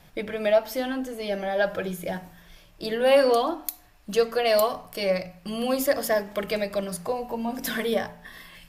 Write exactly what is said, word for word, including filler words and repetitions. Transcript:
mi primera opción antes de llamar a la policía. Y luego yo creo que muy, o sea, porque me conozco cómo actuaría,